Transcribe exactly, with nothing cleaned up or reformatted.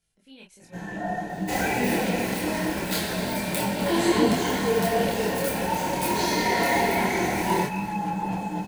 The Phoenix is with me.